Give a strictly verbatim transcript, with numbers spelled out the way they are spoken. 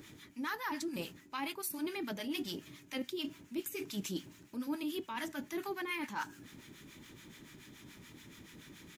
नागार्जुन ने पारे को सोने में बदलने की तरकीब विकसित की थी। उन्होंने ही पारस पत्थर को बनाया था।